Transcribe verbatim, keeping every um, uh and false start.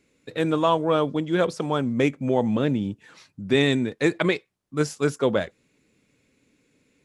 in the long run, when you help someone make more money, then I mean, let's let's go back.